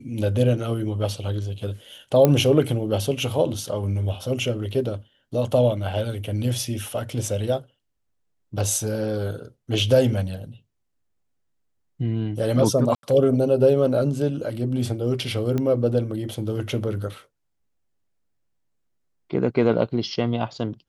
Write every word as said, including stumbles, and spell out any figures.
نادرا قوي ما بيحصل حاجه زي كده. طبعا مش هقول لك انه ما بيحصلش خالص او انه ما حصلش قبل كده، لا طبعا احيانا كان نفسي في اكل سريع، بس آه، مش دايما يعني. امم يعني او مثلا اختار ان انا دايما انزل اجيب لي سندوتش شاورما بدل ما اجيب سندوتش برجر. كده كده الاكل الشامي احسن